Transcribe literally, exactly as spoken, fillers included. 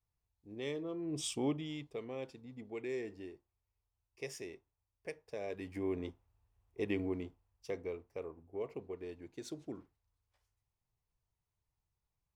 Nenam sodi tamati ɗiɗi boɗeje kese pettade joni ede ngoni caggal karot goto boɗejo kesupul.